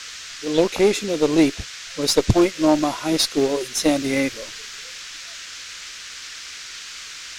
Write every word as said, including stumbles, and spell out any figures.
The location of the leap was the Point Loma High School in San Diego.